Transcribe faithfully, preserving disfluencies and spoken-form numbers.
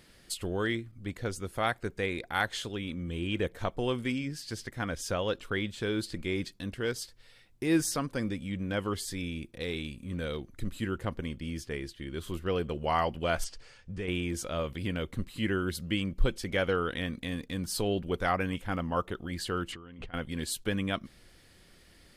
story, because the fact that they actually made a couple of these just to kind of sell at trade shows to gauge interest is something that you never see a, you know, computer company these days do. This was really the Wild West days of, you know, computers being put together and, and, and sold without any kind of market research or any kind of, you know, spinning up